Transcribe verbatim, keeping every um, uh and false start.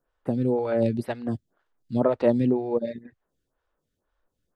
تعمله آه، بسمنة، مرة تعمله